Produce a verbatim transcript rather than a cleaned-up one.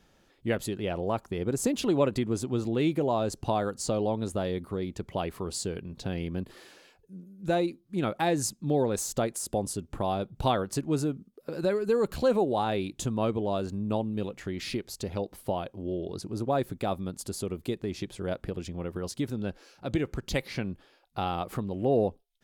you're absolutely out of luck there. But essentially what it did was it was legalise pirates so long as they agreed to play for a certain team. And they, you know, as more or less state-sponsored pri- pirates, it was a they were, they were a clever way to mobilise non-military ships to help fight wars. It was a way for governments to sort of get these ships who are out pillaging, whatever else, give them the, a bit of protection uh, from the law.